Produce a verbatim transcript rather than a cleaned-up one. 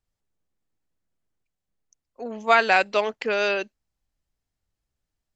Voilà, donc euh,